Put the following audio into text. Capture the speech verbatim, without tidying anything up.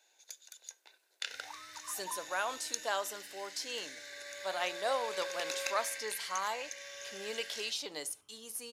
since around two thousand fourteen, but I know that when trust is high, communication is easy